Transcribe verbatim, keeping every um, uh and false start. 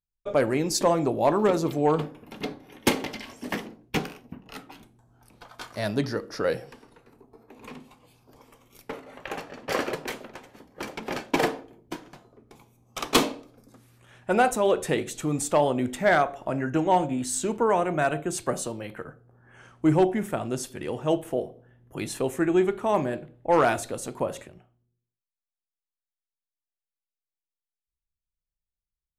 by reinstalling the water reservoir and the drip tray. And that's all it takes to install a new tap on your DeLonghi Super Automatic Espresso Maker. We hope you found this video helpful. Please feel free to leave a comment or ask us a question.